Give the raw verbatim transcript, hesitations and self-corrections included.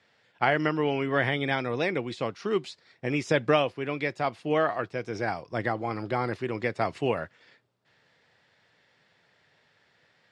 I remember when we were hanging out in Orlando, we saw Troops, and he said, bro, if we don't get top four, Arteta's out. Like, I want him gone if we don't get top four.